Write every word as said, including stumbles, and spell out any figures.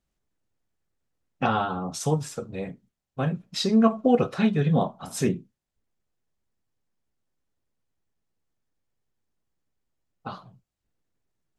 ああ、そうですよね。まあ、シンガポールはタイよりも暑い。あ、